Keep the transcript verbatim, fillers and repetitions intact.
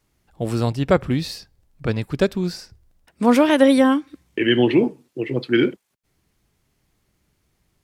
On vous en dit pas plus. Bonne écoute à tous. Bonjour Adrien. Eh bien bonjour, bonjour à tous les deux.